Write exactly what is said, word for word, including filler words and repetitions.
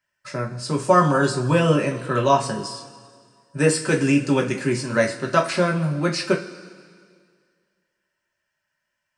So farmers will incur losses. This could lead to a decrease in rice production, which could